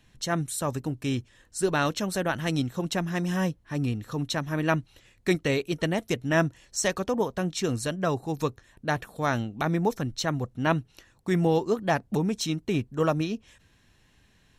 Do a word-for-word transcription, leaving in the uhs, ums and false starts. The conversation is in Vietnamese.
phần trăm so với cùng kỳ. Dự báo trong giai đoạn hai nghìn không trăm hai mươi hai đến hai nghìn không trăm hai mươi lăm, kinh tế Internet Việt Nam sẽ có tốc độ tăng trưởng dẫn đầu khu vực đạt khoảng ba mươi mốt phần trăm một năm, quy mô ước đạt bốn mươi chín tỷ đô la Mỹ